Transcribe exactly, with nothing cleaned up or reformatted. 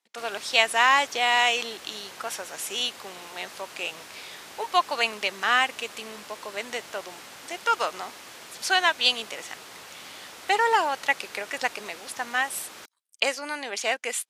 metodologías Agile y cosas así, con un enfoque en un poco ven de marketing, un poco ven de todo, de todo, ¿no? Suena bien interesante. Pero la otra, que creo que es la que me gusta más, es una universidad que es